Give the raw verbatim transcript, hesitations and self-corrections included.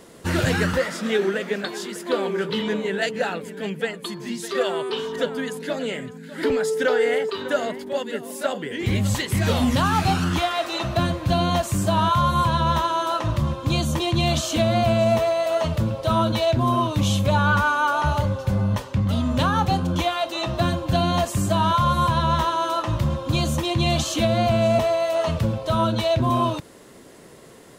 Kolega też nie ulega naciskom. Robimy nielegal w konwencji disco. Kto tu jest koniem? Kumasz troje? To odpowiedz sobie i wszystko. Nawet kiedy będę sam, nie zmienię się, to nie mój świat. I nawet kiedy będę sam, nie zmienię się, to nie mój.